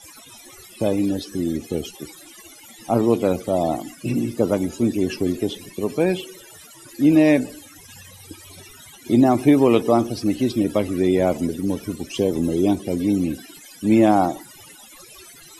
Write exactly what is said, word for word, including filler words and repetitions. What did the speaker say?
θα είναι στη θέση τους. Αργότερα θα καταργηθούν και οι σχολικές επιτροπές. Είναι, είναι αμφίβολο το αν θα συνεχίσει να υπάρχει ΔΕΙΑΡ με τη μορφή που ξέρουμε ή αν θα γίνει μια